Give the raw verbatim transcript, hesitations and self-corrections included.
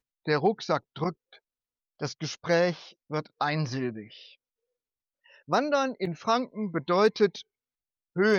Der Rucksack drückt, das Gespräch wird einsilbig. Wandern in Franken bedeutet Höhen